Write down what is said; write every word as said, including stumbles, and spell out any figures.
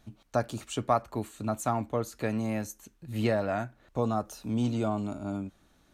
Takich przypadków na całą Polskę nie jest wiele. Ponad milion